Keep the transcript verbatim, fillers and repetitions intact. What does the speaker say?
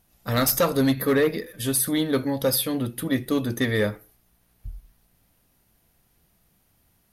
À l'instar de mes collègues, je souligne l'augmentation de tous les taux de T V A.